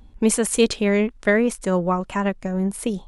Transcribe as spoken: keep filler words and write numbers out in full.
Missus Sit here very still while Kadok go and see.